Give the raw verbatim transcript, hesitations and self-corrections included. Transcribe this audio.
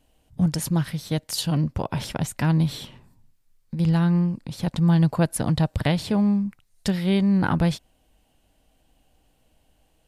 Und das mache ich jetzt schon, boah, ich weiß gar nicht, wie lang. Ich hatte mal eine kurze Unterbrechung drin, aber ich